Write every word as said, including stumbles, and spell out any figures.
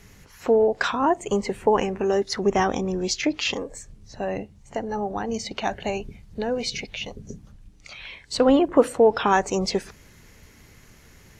four cards into four envelopes without any restrictions. So step number one is to calculate no restrictions. So when you put four cards into